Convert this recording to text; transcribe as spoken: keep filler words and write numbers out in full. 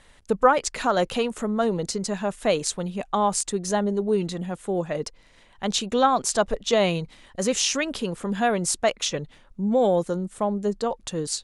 The bright colour came for a moment into her face when he asked to examine the wound in her forehead, and she glanced up at Jane, as if shrinking from her inspection more than from the doctor's.